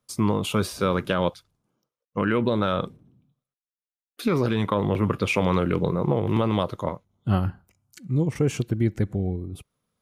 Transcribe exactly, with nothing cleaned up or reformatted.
ну, щось таке от улюблене. Я взагалі ніколи не можу вибрати, що в мене улюблене. Ну, в мене нема такого. А, ну, щось, що тобі, типу,